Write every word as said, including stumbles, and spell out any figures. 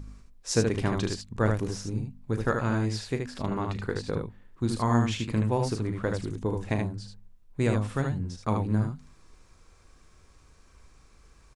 said the Countess breathlessly, with her eyes fixed on Monte Cristo, whose arm she convulsively pressed with both hands. "We are friends, are we not?"